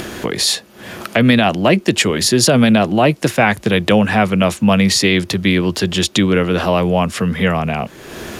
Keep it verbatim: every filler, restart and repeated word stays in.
choice. I may not like the choices. I may not like the fact that I don't have enough money saved to be able to just do whatever the hell I want from here on out.